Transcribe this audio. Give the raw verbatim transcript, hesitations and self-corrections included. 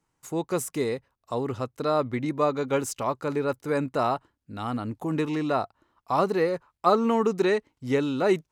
ಫೋಕಸ್ಗೆ ಅವ್ರ್ ಹತ್ರ ಬಿಡಿಭಾಗಗಳ್ ಸ್ಟಾಕಲ್ಲಿರತ್ವೆ ಅಂತ ನಾನ್ ಅನ್ಕೊಂಡಿರ್ಲಿಲ್ಲ, ಆದ್ರೆ ಅಲ್ಲ್ ನೋಡುದ್ರೆ ಎಲ್ಲ ಇತ್ತು!